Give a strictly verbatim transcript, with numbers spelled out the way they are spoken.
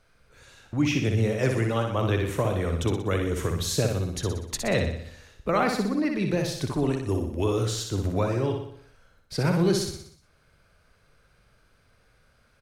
Wish you could hear every night, Monday to Friday on Talk Radio from seven till ten. But I said, wouldn't it be best to call it the worst of Whale? So have a listen.